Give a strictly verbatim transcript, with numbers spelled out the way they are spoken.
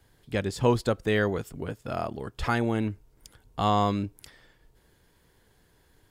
You got his host up there with with uh, Lord Tywin. Um,